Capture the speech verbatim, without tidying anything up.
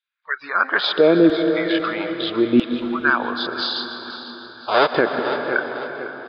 For the understanding of these dreams, we need analysis. Our technique